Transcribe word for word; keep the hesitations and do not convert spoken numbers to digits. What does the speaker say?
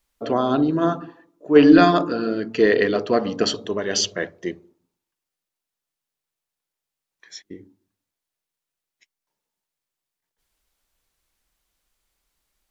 tua anima quella eh, che è la tua vita sotto vari aspetti. Sì.